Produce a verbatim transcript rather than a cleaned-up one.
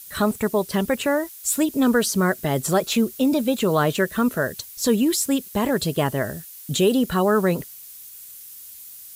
Comfortable temperature? Sleep Number smart beds let you individualize your comfort so you sleep better together. J D Power ranked